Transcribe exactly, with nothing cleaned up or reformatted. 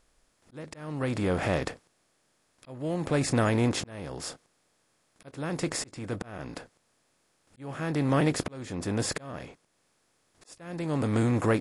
Let Down Radiohead. A Warm Place Nine Inch Nails. Atlantic City the Band. Your Hand in Mine Explosions in the Sky. Standing on the Moon Great